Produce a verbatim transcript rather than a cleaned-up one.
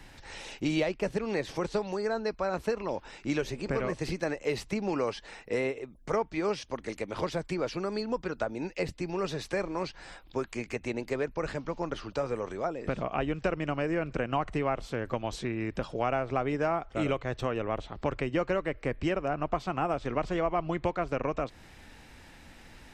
Y hay que hacer un esfuerzo muy grande para hacerlo. Y los equipos pero... necesitan estímulos eh, propios, porque el que mejor se activa es uno mismo, pero también estímulos externos pues, que, que tienen que ver, por ejemplo, con resultados de los rivales. Pero hay un término medio entre no activarse como si te jugaras la vida claro. y lo que ha hecho hoy el Barça. Porque yo creo que que pierda no pasa nada. Si el Barça llevaba muy pocas derrotas.